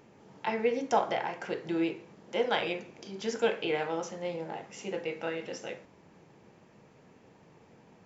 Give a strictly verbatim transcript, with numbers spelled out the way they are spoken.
I really thought that I could do it then like you you just go to A-levels and then you like see the paper you just like